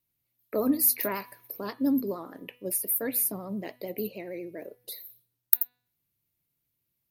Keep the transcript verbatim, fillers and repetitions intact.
Bonus track "Platinum Blonde" was the first song that Debbie Harry wrote.